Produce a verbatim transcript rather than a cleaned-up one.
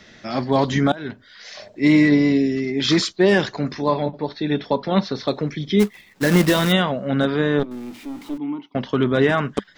avoir du mal. Et j'espère qu'on pourra remporter les trois points. Ça sera compliqué. L'année dernière, on avait fait un très bon match contre le Bayern.